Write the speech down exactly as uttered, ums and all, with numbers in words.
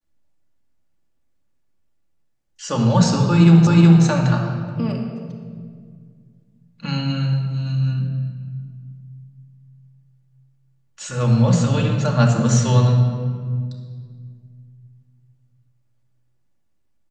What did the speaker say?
什么时候会用会用上它？嗯，什么时候用上它？怎么说呢？